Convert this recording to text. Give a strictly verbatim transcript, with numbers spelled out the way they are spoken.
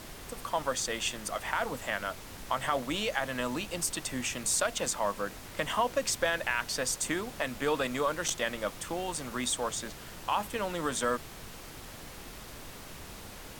of conversations I've had with Hannah on how we at an elite institution such as Harvard can help expand access to and build a new understanding of tools and resources often only reserved